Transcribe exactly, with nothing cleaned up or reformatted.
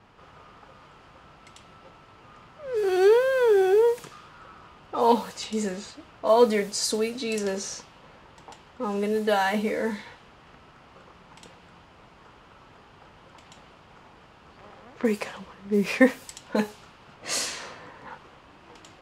Mm. Oh, Jesus. Oh, dear sweet Jesus. I'm gonna die here. Break, I don't want to be here.